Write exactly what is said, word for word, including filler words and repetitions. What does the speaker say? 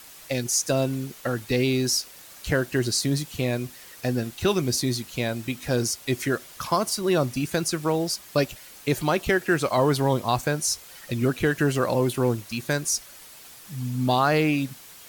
and stun or daze characters as soon as you can, and then kill them as soon as you can, because if you're constantly on defensive rolls, like if my characters are always rolling offense and your characters are always rolling defense, my